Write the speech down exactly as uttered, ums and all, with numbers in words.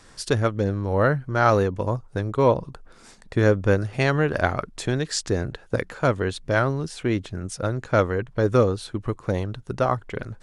to have been more malleable than gold, to have been hammered out to an extent that covers boundless regions uncovered by those who proclaimed the doctrine.